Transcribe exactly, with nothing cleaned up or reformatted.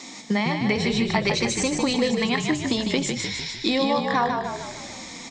né? Deixa, de, deixa as cinco ilhas bem acessíveis e o local